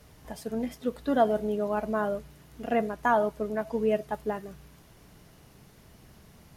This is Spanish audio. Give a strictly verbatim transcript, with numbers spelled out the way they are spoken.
Trata sobre una estructura de hormigón armado, rematado por una cubierta plana.